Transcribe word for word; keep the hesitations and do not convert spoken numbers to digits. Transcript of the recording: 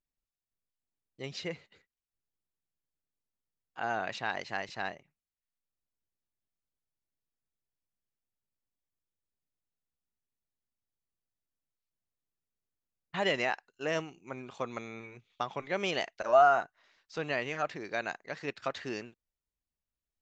อย่างเช่นเออใช่ใช่ใช่ถ้าเดี๋ยวเนี้ยเริ่มมันคนมันบางคนก็มีแหละแต่ว่าส่วนใหญ่ที่เขาถือกันอ่ะก็คือเขาถือ